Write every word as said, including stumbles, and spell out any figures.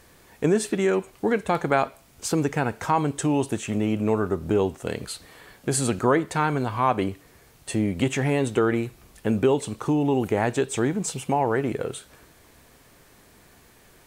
In this video, we're going to talk about some of the kind of common tools that you need in order to build things. This is a great time in the hobby to get your hands dirty and build some cool little gadgets or even some small radios.